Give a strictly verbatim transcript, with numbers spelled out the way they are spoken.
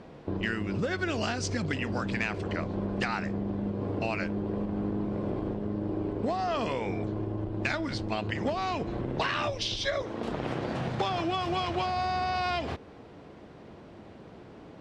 You live in Alaska, but you work in Africa. Got it. On it. Whoa! That was bumpy. Whoa! Wow, shoot! Whoa, whoa, whoa, whoa!